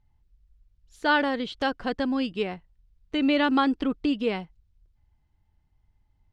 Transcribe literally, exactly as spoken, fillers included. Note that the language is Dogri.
साढ़ा रिश्ता खतम होई गेआ ऐ ते मेरा मन त्रुट्टी गेआ ऐ।